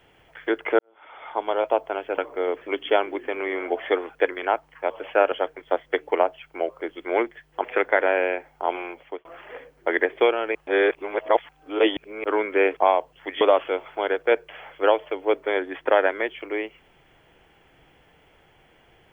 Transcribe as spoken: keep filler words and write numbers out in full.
Cred că am arătat în aseară că Lucian Bute nu e un boxer terminat. Aseară, așa cum s-a speculat și cum au crezut mulți, am cel care am fost agresor în ring. Nu vreau lei runde a fugit odată. Mă repet, vreau să văd înregistrarea meciului.